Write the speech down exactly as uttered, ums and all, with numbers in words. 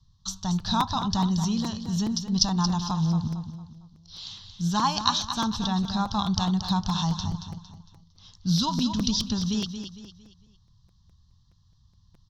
Dein Körper und deine Seele sind miteinander verwoben. Sei achtsam für deinen Körper und deine Körperhaltung. So wie du dich bewegst,